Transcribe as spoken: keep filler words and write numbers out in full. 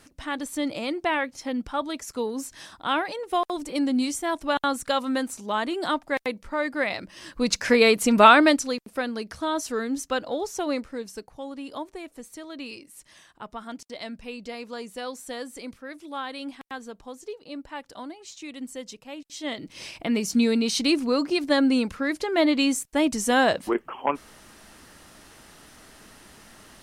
Paterson and Barrington Public Schools are involved in the New South Wales Government's Lighting Upgrade program, which creates environmentally friendly classrooms but also improves the quality of their facilities. Upper Hunter M P Dave Lazell says improved lighting has a positive impact on a student's education, and this new initiative will give them the improved amenities they deserve. We're con-